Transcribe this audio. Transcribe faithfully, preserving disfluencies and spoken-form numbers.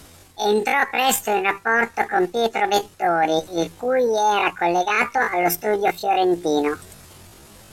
Entrò presto in rapporto con Pietro Vettori, il cui era collegato allo studio fiorentino.